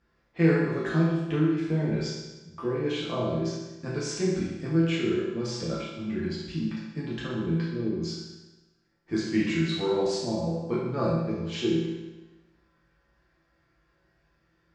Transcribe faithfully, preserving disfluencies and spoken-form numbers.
Hair of a kind of dirty fairness, greyish eyes, and a skimpy, immature moustache under his peaked, indeterminate nose. His features were all small, but none ill shaped.